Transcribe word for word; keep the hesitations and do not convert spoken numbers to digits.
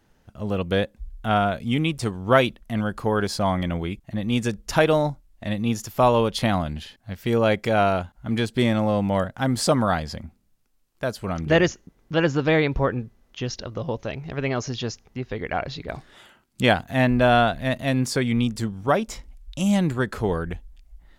a little bit. Uh, you need to write and record a song in a week, and it needs a title, and it needs to follow a challenge. I feel like uh, I'm just being a little more... I'm summarizing. That's what I'm doing. That is that is the very important gist of the whole thing. Everything else is just you figure it out as you go. Yeah, and uh, and, and so you need to write and record